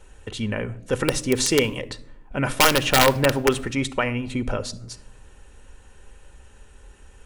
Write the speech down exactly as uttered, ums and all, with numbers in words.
But, you know, the felicity of seeing it, and a finer child never was produced by any two persons.